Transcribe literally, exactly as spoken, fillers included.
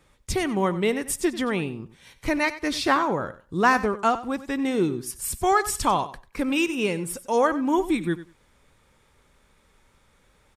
ten more minutes to dream. Connect the shower, lather up with the news, sports talk, comedians, or movie reviews.